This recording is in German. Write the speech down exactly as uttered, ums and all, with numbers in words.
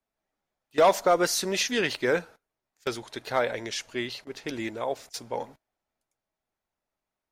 Die Aufgabe ist ziemlich schwierig, gell? Versuchte Kai ein Gespräch mit Helene aufzubauen.